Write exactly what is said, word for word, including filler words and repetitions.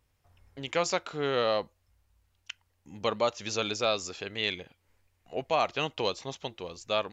Din cauza că bărbații vizualizează femeile, o parte, nu toți, nu spun toți, dar